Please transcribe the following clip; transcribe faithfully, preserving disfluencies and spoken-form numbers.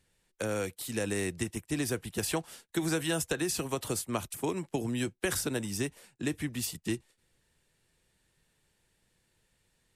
euh, qu'il allait détecter les applications que vous aviez installées sur votre smartphone pour mieux personnaliser les publicités